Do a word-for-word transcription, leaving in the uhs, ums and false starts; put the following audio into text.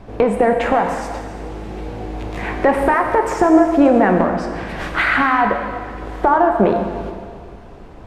is their trust. The fact that some of you members had thought of me